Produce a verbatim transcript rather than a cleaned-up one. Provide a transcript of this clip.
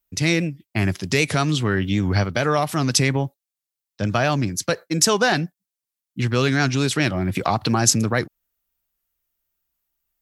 maintain. And if the day comes where you have a better offer on the table, then by all means. But until then, you're building around Julius Randle. And if you optimize him the right way,